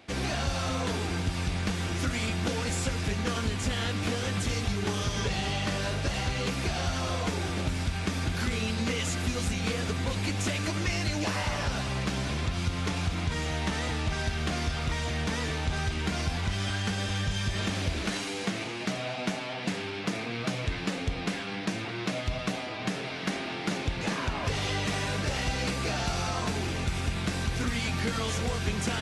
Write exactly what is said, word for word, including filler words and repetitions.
Three boys surfing on the time continuum. There they go. Green mist fills the air, the book can take them anywhere. There they go. Three girls warping time.